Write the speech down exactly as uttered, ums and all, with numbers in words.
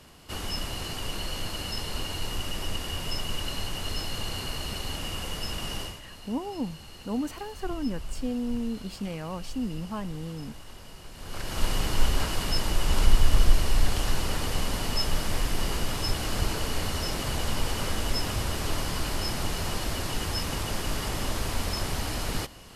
오, 너무 사랑스러운 여친이시네요. 신민화님.